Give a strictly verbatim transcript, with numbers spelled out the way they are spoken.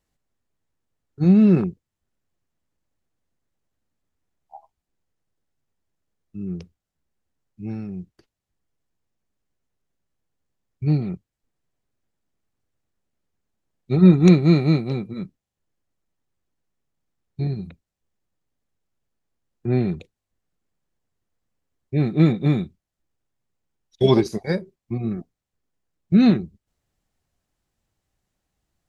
うん。うん。うん。うん。うんうんうんうんうんうん。うん。うん。うんうんうん。そうですね。うん。うん。